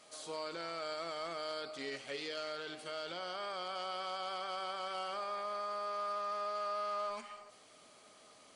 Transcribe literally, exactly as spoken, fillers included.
الصلاة حي على الفلاح.